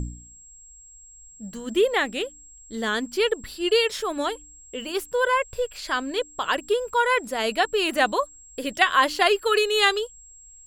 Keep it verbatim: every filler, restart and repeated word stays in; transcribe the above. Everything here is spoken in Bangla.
দু'দিন আগে লাঞ্চের ভিড়ের সময় রেস্তোরাঁর ঠিক সামনে পার্কিং করার জায়গা পেয়ে যাব এটা আশাই করিনি আমি!